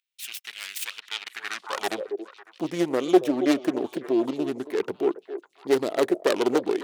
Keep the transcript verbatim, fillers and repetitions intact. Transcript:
സ്വസ്ഥരായ സഹപ്രവർത്തകരിൽ പലരും പുതിയ നല്ല ജോലിയൊക്കെ നോക്കി പോകുന്നുവെന്ന് കേട്ടപ്പോൾ ഞാൻ ആകെ തളർന്നുപോയി.